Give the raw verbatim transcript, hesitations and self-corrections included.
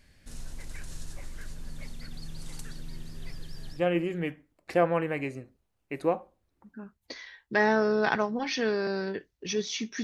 Bien les livres, mais clairement les magazines. Et toi? D'accord. Bah, euh, alors moi, je, je suis